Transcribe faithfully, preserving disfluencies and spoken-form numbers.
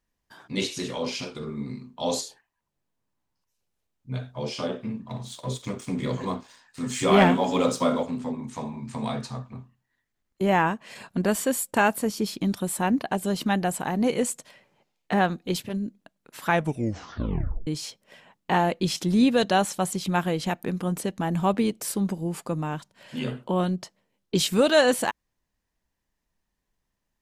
Nicht sich aussch ähm, aus, ne, ausschalten, aus, ausknüpfen, wie auch immer, für eine Ja. Woche oder zwei Wochen vom, vom, vom Alltag. Ne? Ja, und das ist tatsächlich interessant. Also ich meine, das eine ist, ähm, ich bin freiberuflich. Äh, ich liebe das, was ich mache. Ich habe im Prinzip mein Hobby zum Beruf gemacht. Ja. Und ich würde es